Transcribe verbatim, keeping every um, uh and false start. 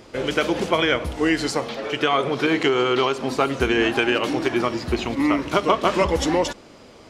Mais t'as beaucoup parlé là. Oui, c'est ça. Tu t'es raconté que le responsable, il t'avait raconté des indiscrétions, tout mmh. ça. Toi, quand tu manges...